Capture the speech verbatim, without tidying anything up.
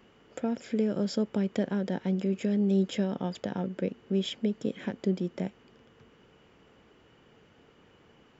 Professor Leo also pointed out the unusual nature of the outbreak which makes it hard to detect